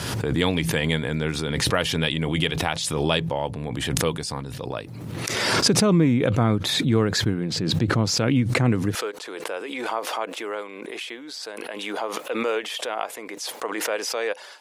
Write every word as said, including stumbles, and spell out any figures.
the, the only thing. And, and there's an expression that, you know, we get attached to the light bulb, and what we should focus on is the light. So tell me about your experiences, because uh, you kind of referred to it there, that you have had your own issues and, and you have emerged, uh, I think it's probably fair to say, a,